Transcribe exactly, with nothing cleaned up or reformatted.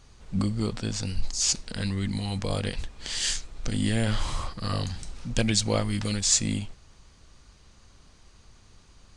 Google this and and read more about it. But yeah, um, that is why we're going to see